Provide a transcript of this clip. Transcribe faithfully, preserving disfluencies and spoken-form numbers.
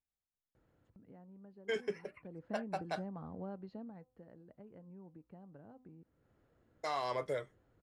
يعني مجالين مختلفين بالجامعة، وبجامعة ال إيه إن يو بكامبرا ب... Ah, amateur.